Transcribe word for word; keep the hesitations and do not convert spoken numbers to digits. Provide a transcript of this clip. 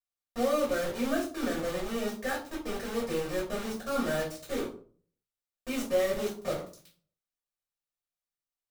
Moreover, you must remember that he has got to think of the danger from his comrades, too. He's there at his post.